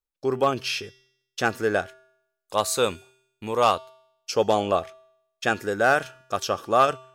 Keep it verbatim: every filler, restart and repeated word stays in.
Qurban kişi, kəndlilər. Qasım, Murad, çobanlar, kəndlilər, qaçaqlar,